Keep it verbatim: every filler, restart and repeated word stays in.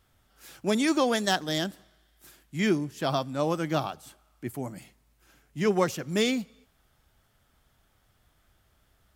When you go in that land, you shall have no other gods before me. You'll worship me